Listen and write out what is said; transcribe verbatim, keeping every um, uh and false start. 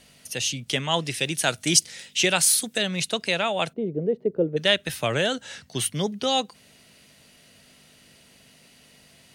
și chemau diferiți artiști și era super mișto că erau artiști. Gândește că îl vedeai pe Pharrell cu Snoop Dogg,